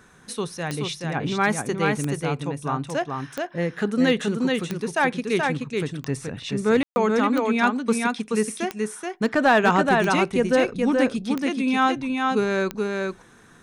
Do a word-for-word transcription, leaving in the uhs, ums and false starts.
sosyalleşti. Yani üniversitedeydi, üniversitedeydi mesela, mesela toplantı. Ee, kadınlar için kadınlar hukuk fakültesi, erkekler için hukuk fakültesi. Şimdi böyle bir ortamda dünya kupası dünya kitlesi, kitlesi ne kadar rahat, ne kadar edecek, rahat edecek ya da, ya da buradaki kitle, buradaki dünya, dünya e,